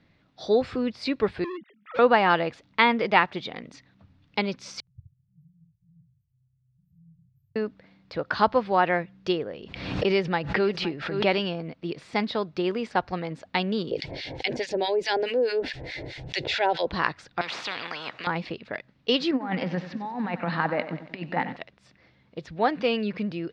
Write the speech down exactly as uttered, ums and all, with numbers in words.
whole food superfoods, probiotics, and adaptogens. And it's soup to a cup of water daily. It is my go-to for getting in the essential daily supplements I need. And since I'm always on the move, the travel packs are certainly my favorite. A G one is a small microhabit with big benefits. It's one thing you can do